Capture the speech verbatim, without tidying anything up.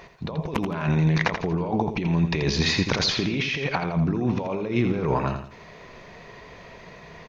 Dopo due anni nel capoluogo piemontese si trasferische alla Blue Volley Verona.